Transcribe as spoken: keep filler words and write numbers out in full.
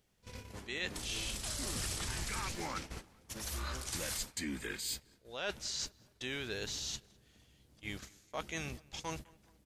Bitch. Got one. Let's do this. Let's do this. You fucking punk